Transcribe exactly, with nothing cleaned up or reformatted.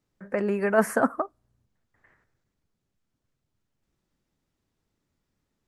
peligroso.